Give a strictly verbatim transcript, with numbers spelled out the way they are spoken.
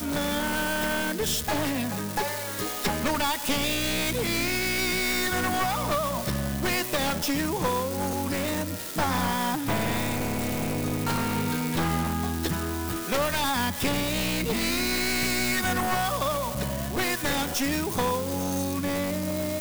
understand. Lord, I can't even walk without you holding my hand. Lord, I can't even walk without you holding